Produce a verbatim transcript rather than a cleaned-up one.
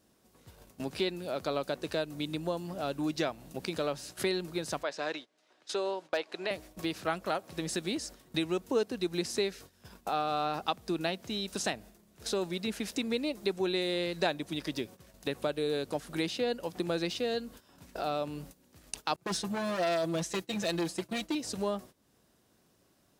Mungkin uh, kalau katakan minimum uh, dua jam. Mungkin kalau fail mungkin sampai sehari. So by connect with Run Club, kita punya service, developer tu dia boleh save uh, up to ninety percent. So within fifteen minutes dia boleh done dia punya kerja. Daripada configuration, optimization, um, apa semua um, settings and the security semua